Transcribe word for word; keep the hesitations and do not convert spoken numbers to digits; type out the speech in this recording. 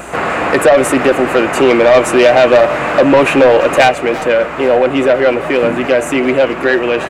it's obviously different for the team, and obviously I have a emotional attachment to, you know, when he's out here on the field. As you guys see, we have a great relationship.